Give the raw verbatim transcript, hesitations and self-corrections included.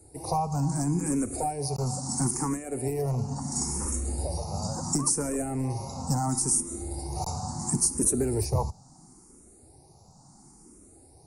club and, and, and the players that have, have come out of here, and it's a um, you know it's just it's it's a bit of a shock.